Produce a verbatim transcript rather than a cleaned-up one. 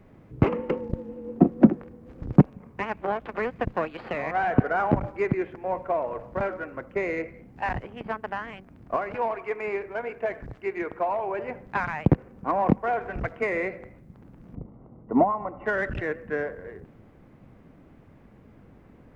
I have Walter Reuther for you, sir. All right, but I want to give you some more calls. President McKay. Uh, he's on the line. All right, you want to give me, let me take, give you a call, will you? All right. I want President McKay, the Mormon Church at, uh,